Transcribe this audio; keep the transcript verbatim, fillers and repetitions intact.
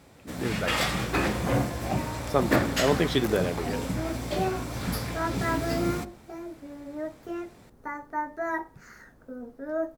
Did it like that. Sometimes. I don't think she did that every year.